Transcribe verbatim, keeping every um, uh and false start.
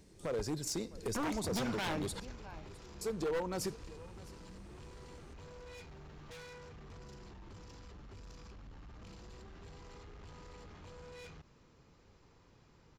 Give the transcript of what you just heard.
para decir, sí, estamos haciendo cambios. Lleva una situación